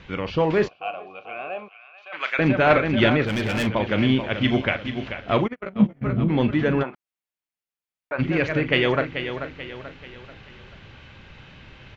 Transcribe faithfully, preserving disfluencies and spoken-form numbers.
Pedro Solbes. Ara ho defrenarem. Sembla que anem tard i a més a més anem pel camí equivocat. Avui li pregunto Montilla en una... garanties té que hi haurà...